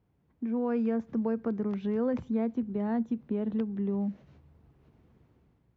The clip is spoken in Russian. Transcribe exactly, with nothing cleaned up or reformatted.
джой я с тобой подружилась я тебя теперь люблю